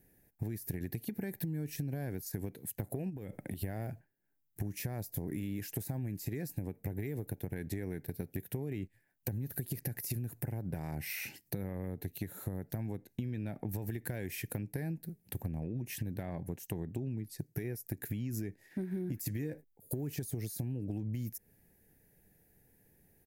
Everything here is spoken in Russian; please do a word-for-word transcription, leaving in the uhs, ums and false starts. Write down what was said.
выстроили. Такие проекты мне очень нравятся. И вот в таком бы я поучаствовал. И что самое интересное, вот прогревы, которые делает этот Викторий, там нет каких-то активных продаж, таких, там вот именно вовлекающий контент, только научный, да, вот что вы думаете, тесты, квизы, угу. и тебе хочется уже самому углубиться.